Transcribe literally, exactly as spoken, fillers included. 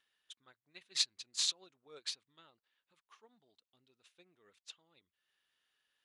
Magnificent and solid works of man have crumbled under the finger of time.